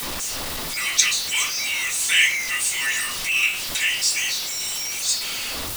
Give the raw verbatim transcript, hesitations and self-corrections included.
Now just one more thing before your blood paints these walls.